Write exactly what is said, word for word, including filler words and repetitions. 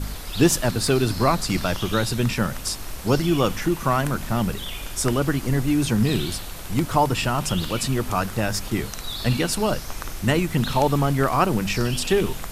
This episode is brought to you by Progressive Insurance. Whether you love true crime or comedy, celebrity interviews or news, you call the shots on what's in your podcast queue. And guess what? Now you can call them on your auto insurance too.